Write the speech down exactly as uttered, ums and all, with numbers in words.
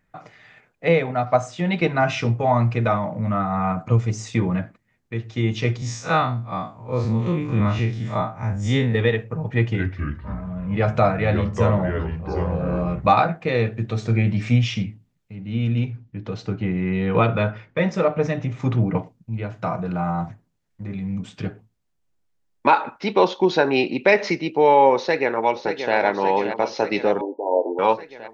È una passione che nasce un po' anche da una professione, perché c'è chi sa a cose molto piccole, ma c'è chi fa aziende vere e proprie che eh, in realtà realizzano eh, barche piuttosto che edifici edili, piuttosto che, guarda, penso rappresenti il futuro in realtà della- dell'industria. Ma tipo, scusami, i pezzi tipo, sai che una volta c'erano in passato i tornitori, no?